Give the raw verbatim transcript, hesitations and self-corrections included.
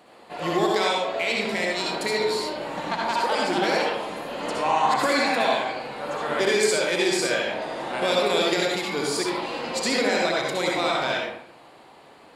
You work out and you can't eat potatoes. It's crazy, man. It's crazy talk. It is sad. It is sad. But you know, you got to keep the sick. Stephen had like a twenty-five pack.